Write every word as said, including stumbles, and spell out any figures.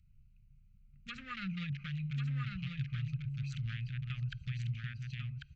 Wasn't one I was really trending, but wasn't one I was really trending with the stories. I thought was quite interesting.